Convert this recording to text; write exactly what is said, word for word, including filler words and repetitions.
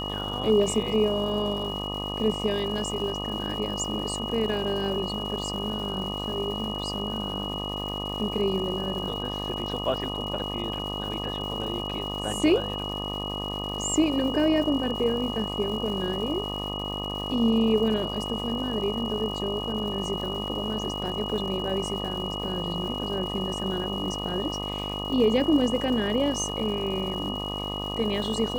No, Ella se que... crió, creció en las Islas Canarias, es súper agradable, es una persona, Javi es una persona increíble, la verdad. Entonces, ¿se te hizo fácil compartir la habitación con alguien que es tan ¿Sí? llevadero? Sí, nunca había compartido habitación con nadie. Y bueno, esto fue en Madrid, entonces yo cuando necesitaba un poco más de espacio pues me iba a visitar a mis padres, ¿no? Y pasaba el fin de semana con mis padres. Y ella, como es de Canarias, eh, tenía a sus hijos